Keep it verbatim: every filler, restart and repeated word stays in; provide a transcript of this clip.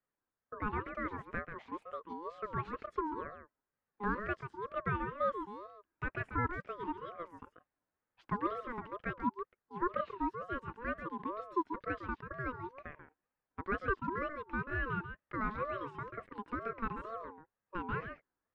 Balão todos todos expedition больше почему. Но он почти прибавил миссии, так и смог стоять двигаться. Чтобы рисунок не погиб, его пришлось взять от матери и поместить на площадку мойника. На площадке мойника Галя положила рисунка в плетеную корзину. На мягких